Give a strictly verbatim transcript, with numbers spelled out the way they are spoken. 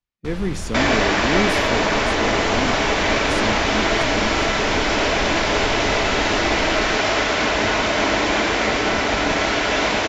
Every summer, years for